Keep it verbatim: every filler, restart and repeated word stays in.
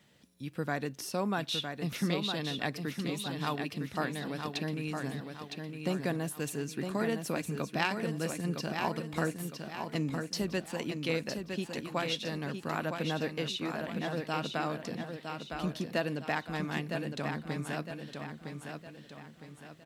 You provided so much provided information so much and expertise on how we can partner with attorneys. And with attorneys. Thank goodness this is recorded so I can go back and listen to all the parts and tidbits that you gave that piqued a question or brought up another issue that I never thought about. And can keep that in the back of my mind that a donor brings up.